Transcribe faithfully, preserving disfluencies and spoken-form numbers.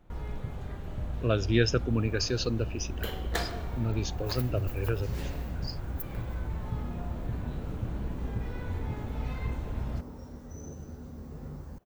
Les vies de comunicació són deficitàries, no disposen de barreres acústiques.